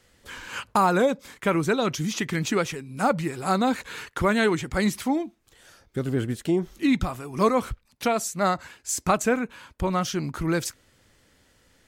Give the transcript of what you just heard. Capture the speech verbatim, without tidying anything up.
Ale karuzela oczywiście kręciła się na Bielanach. Kłaniają się państwu Piotr Wierzbicki i Paweł Loroch. Czas na spacer po naszym królewskim